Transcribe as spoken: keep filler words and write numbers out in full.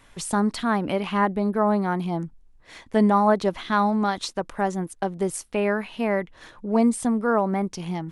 For some time it had been growing on him. The knowledge of how much the presence of this fair-haired, winsome girl meant to him.